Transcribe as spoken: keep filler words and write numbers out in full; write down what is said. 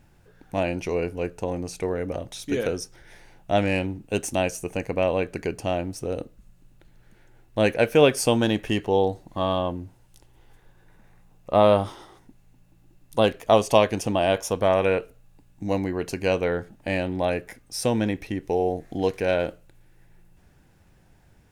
I enjoy like telling the story about, just because yeah. I mean, it's nice to think about like the good times that, like, I feel like so many people um uh like I was talking to my ex about it when we were together, and like so many people look at